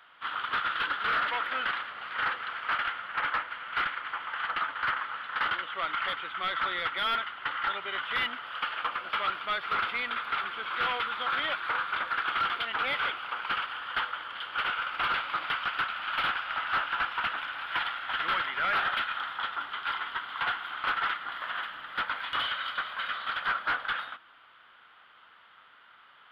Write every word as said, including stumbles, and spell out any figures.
This one catches mostly a garnet, a little bit of tin. This one's mostly tin and just golders up here. Fantastic. Noisy day.